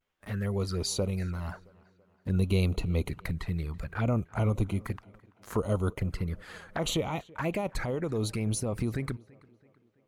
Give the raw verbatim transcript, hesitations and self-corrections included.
and there was a setting in the in the game to make it continue. But I don't I don't think you could forever continue. Actually, I, I got tired of those games though. If you think